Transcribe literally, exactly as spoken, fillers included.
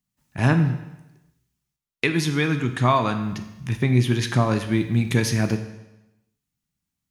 Um, it was a really good call, and the thing is with this call is we, me and Kirsty had a